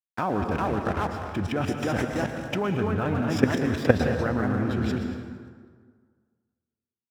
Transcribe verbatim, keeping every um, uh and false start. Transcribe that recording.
Hours and hours and hours to just, to just, just join the ninety-six percent Grammar users.